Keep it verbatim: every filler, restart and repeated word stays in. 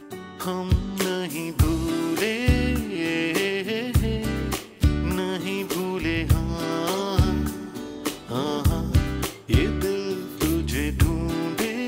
हम नहीं भूले, नहीं भूले, हाँ हाँ, ये दिल तुझे ढूंढे।